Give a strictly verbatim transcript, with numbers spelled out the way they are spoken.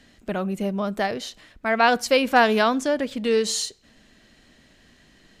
Ik ben ook niet helemaal aan thuis. Maar er waren twee varianten. Dat je dus